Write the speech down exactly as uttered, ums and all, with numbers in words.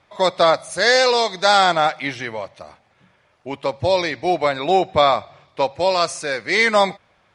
Kota celog dana i života. U topoli bubanj lupa, topola se vinom